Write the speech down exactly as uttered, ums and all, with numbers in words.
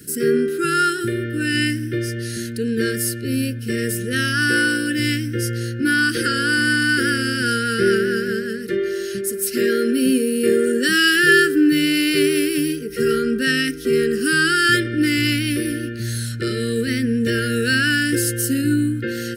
and progress do not speak as loud as my heart. So tell me you love me, come back and haunt me. Oh, and I rush to